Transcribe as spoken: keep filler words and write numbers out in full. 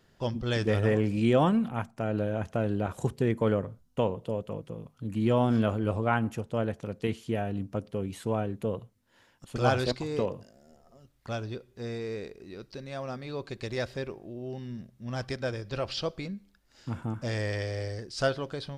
Completo, Desde ¿no? el guión hasta, la- hasta el ajuste de color. Todo, todo, todo, todo. El guión, los, los ganchos, toda la estrategia, el impacto visual, todo. Nosotros Claro, es hacemos que, todo. claro, yo, eh, yo tenía un amigo que quería hacer un- una tienda de dropshipping. Ajá. Eh, ¿sabes lo que es un